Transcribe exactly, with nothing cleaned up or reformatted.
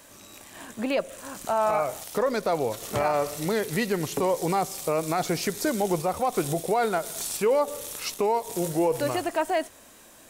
Глеб. А... Кроме того, да. мы видим, что у нас наши щипцы могут захватывать буквально все, что угодно. То есть это касается...